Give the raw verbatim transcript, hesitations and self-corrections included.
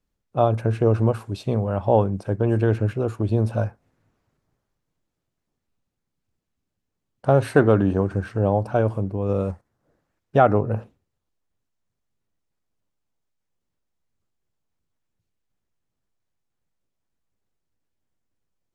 啊，城市有什么属性，然后你再根据这个城市的属性猜。它是个旅游城市，然后它有很多的亚洲人。